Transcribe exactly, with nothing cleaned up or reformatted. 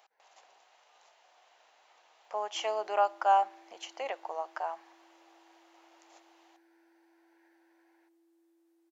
Получила дурака и четыре кулака.